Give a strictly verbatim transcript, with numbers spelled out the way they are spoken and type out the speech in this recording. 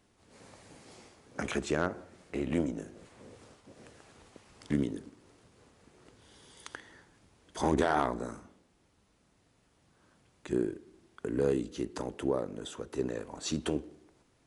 Un chrétien est lumineux. Lumineux. Prends garde que l'œil qui est en toi ne soit ténèbres. Si ton